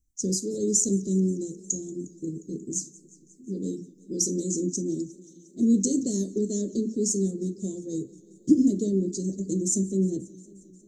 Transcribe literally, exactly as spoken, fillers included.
So it's really something that um, it, it is really was amazing to me. And we did that without increasing our recall rate, again, which is, I think is something that